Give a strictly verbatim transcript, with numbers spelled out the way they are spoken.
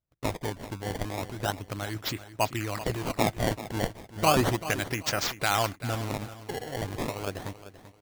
No tietysti voidaan olla ikään kuin tämä yksi papillon. Tai sitten, että itse asiassa tämä on...